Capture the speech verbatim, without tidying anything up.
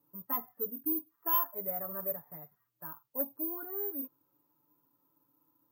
un pezzo di pizza ed era una vera festa. Oppure mi